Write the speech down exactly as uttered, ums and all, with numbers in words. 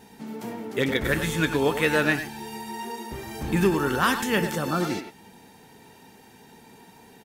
எங்க கண்டிஷனுக்கு ஓகே தானே? இது ஒரு லாட்டரி அடிச்ச மாதிரி.